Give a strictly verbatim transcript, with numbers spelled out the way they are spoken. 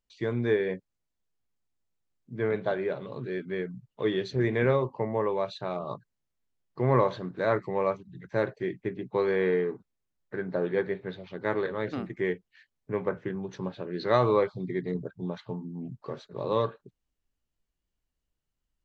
cuestión de, de mentalidad, ¿no? De, de, oye, ese dinero, ¿cómo lo vas a, cómo lo vas a emplear? ¿Cómo lo vas a utilizar? ¿Qué, qué tipo de rentabilidad tienes pensado sacarle, ¿no? Hay Mm, gente que tiene un perfil mucho más arriesgado, hay gente que tiene un perfil más con- conservador.